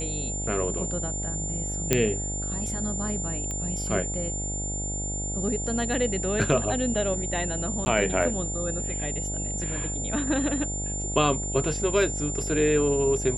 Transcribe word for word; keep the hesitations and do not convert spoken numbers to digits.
いことだったんで、その会社の売買買収ってどういった流れでどうやってあるんだろうみたいなのは本当に雲の上の世界でしたね、自分的には。まあ私の場合ずっとそれを専